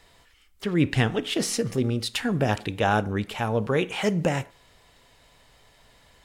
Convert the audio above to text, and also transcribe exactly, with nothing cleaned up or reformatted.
To repent, which just simply means turn back to God and recalibrate, head back